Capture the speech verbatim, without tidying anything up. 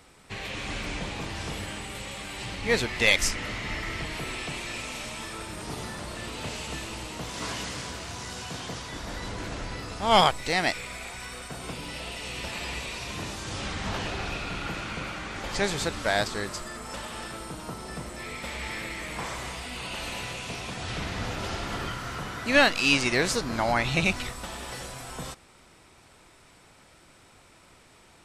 You guys are dicks. Oh, damn it. These guys are such bastards. Even on easy, they're just annoying.